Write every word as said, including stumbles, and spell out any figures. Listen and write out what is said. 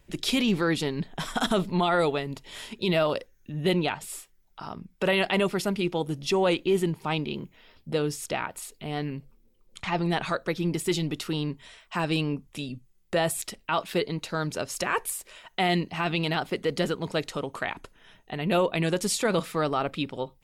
the kiddie version of Morrowind, you know, then yes. Um, but I, I know for some people, the joy is in finding those stats and having that heartbreaking decision between having the best outfit in terms of stats and having an outfit that doesn't look like total crap. And I know I know that's a struggle for a lot of people.